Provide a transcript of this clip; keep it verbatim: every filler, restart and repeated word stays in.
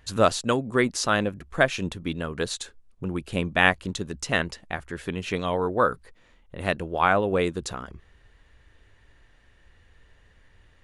thus no great sign of depression to be noticed when we came back into the tent after finishing our work and had to while away the time.